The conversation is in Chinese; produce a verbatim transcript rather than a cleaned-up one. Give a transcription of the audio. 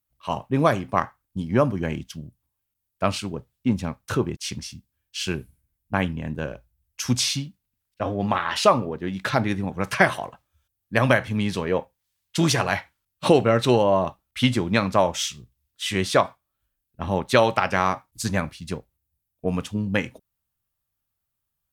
好，另外一半你愿不愿意租？当时我印象特别清晰，是那一年的初七，然后我马上我就一看这个地方，我说太好了，两百平米左右租下来，后边做啤酒酿造室、学校，然后教大家自酿啤酒。我们从美国